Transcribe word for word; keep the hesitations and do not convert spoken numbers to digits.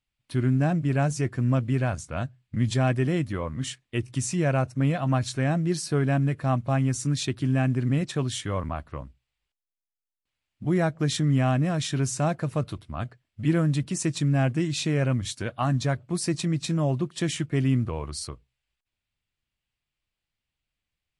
Türünden biraz yakınma biraz da, mücadele ediyormuş, etkisi yaratmayı amaçlayan bir söylemle kampanyasını şekillendirmeye çalışıyor Macron. Bu yaklaşım yani aşırı sağ kafa tutmak, bir önceki seçimlerde işe yaramıştı ancak bu seçim için oldukça şüpheliyim doğrusu.